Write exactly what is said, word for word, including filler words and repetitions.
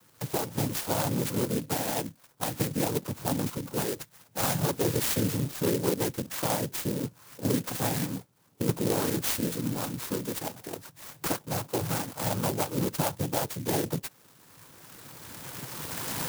I thought the time was really bad. I think the other performers were great. And I hope there's a season three where they could try to reclaim the glory of season one True Detective. Kirk McElheim, I don't know what we were talking about today, but